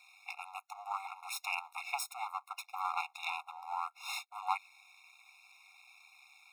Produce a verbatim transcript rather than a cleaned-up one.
And that the more you understand the history of a particular idea, the more you're like